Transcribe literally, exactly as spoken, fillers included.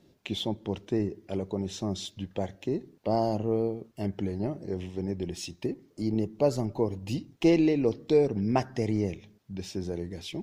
qui sont portés à la connaissance du parquet par un plaignant, et vous venez de le citer. Il n'est pas encore dit quel est l'auteur matériel de ces allégations.